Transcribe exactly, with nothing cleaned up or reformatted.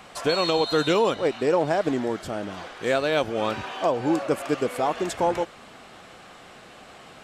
They don't know what they're doing. Wait, they don't have any more timeout. Yeah, they have one. Oh, who the, did the Falcons call them?